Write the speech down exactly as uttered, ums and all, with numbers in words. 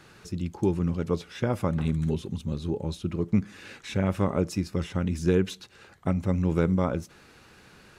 sie die Kurve noch etwas schärfer nehmen muss, um es mal so auszudrücken. Schärfer, als sie es wahrscheinlich selbst Anfang November als